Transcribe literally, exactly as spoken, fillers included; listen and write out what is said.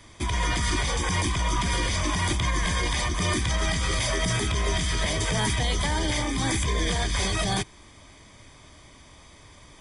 Pega, pega,